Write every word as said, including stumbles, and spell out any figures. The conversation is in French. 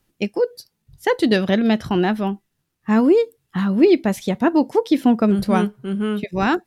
Écoute, ça, tu devrais le mettre en avant. Ah oui, ah oui, parce qu'il n'y a pas beaucoup qui font comme mmh toi, mmh tu vois?